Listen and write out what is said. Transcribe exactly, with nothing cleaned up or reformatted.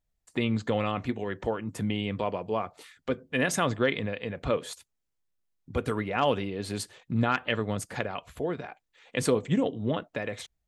things going on, people reporting to me and blah, blah, blah. But, and that sounds great in a, in a post, but the reality is, is not everyone's cut out for that. And so if you don't want that extra